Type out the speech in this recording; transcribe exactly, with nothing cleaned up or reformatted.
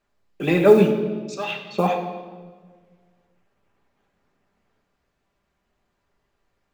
قليل قوي. صح صح.